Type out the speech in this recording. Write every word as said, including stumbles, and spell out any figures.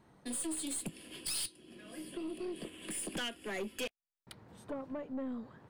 Stop right there. Stop right now.